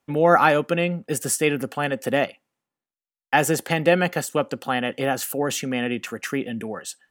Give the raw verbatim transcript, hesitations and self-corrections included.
more eye-opening is the state of the planet today. As this pandemic has swept the planet, it has forced humanity to retreat indoors.